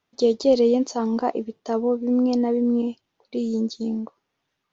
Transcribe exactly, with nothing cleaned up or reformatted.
ryegereye nsanga ibitabo bimwe na bimwe kuri iyi ngingo